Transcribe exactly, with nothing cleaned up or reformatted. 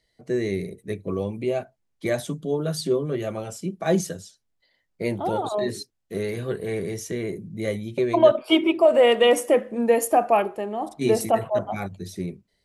de, de Colombia que a su población lo llaman así, paisas. Oh, Entonces, eh, eh, ese, de allí que venga, como típico de, de este, de esta parte, ¿no? sí, De sí, esta de esta zona. parte, sí.